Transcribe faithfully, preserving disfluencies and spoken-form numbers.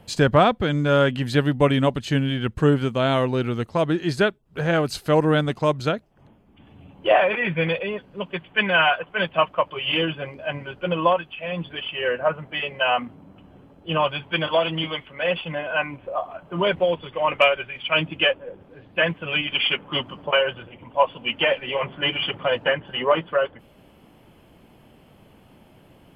step up and uh, gives everybody an opportunity to prove that they are a leader of the club. Is that how it's felt around the club, Zach? Yeah, it is. And it, look, it's been a, it's been a tough couple of years, and, and there's been a lot of change this year. It hasn't been, um, you know, there's been a lot of new information, and, and uh, the way Bolts is going about it is he's trying to get as dense a leadership group of players as he can possibly get. He wants leadership kind of density right throughout the